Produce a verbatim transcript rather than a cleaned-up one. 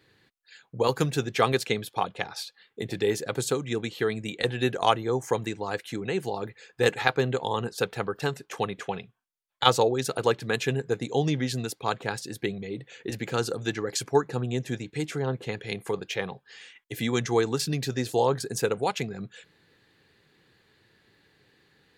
Welcome to the Chonget's Games podcast. In today's episode, you'll be hearing the edited audio from the live Q and A vlog that happened on September tenth, twenty twenty. As always, I'd like to mention that the only reason this podcast is being made is because of the direct support coming in through the Patreon campaign for the channel. If you enjoy listening to these vlogs instead of watching them,